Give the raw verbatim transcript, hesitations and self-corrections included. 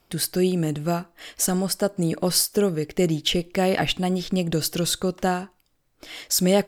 Tu stojíme dva, samostatný ostrovy, který čekají, až na nich někdo ztroskotá. Jsme jak